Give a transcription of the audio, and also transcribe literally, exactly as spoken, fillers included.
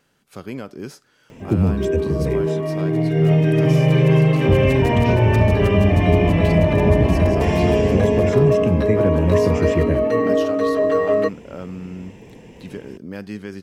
verringert ist. Allein schon dieses Beispiel zeigt, dass die Organ, ähm, die mehr Diversität